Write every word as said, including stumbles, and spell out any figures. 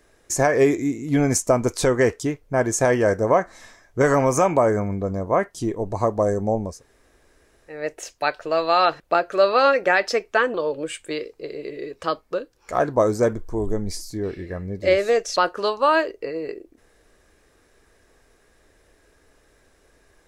Her, Yunanistan'da çöreki neredeyse her yerde var. Ve Ramazan bayramında ne var ki o bahar bayramı olmasa? Evet, baklava. Baklava gerçekten olmuş bir e, tatlı. Galiba özel bir program istiyor İrem, ne diyorsun? Evet, baklava... E,